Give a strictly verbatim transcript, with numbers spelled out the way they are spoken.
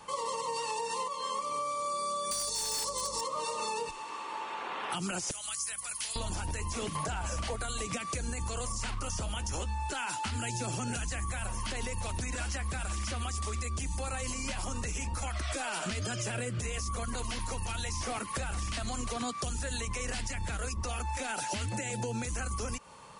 আমরা সমাজ রেপার কলম হাতে যোদ্ধা, কোটার লিগা কেমনে করো ছাত্র সমাজ হত্যা। আমরাই যখন রাজাকার তাইলে কতই রাজাকার, সমাজ বইতে কি পড়াইলি এখন দেখি খটকা। মেধা ছাড়ে দেশ গণ্ড মূর্খ পালে সরকার, এমন গণতন্ত্রের লিগেই রাজাকার ওই দরকার। হলতে আইব মেধার ধ্বনি